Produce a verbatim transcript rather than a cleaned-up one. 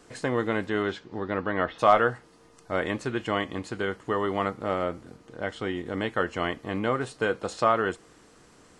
Next thing we're going to do is we're going to bring our solder uh, into the joint, into the where we want to uh, actually make our joint. And notice that the solder is